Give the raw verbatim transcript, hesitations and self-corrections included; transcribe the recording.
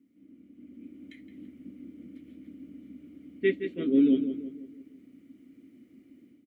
This this one roll on.